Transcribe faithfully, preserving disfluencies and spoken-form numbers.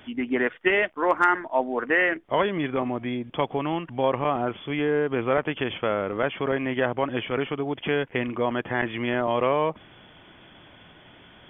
دیده گرفته رو هم آورده. آقای میردامادی، تاکنون بارها از سوی وزارت کشور و شورای نگهبان اشاره شده بود که هنگام تجمیع آرا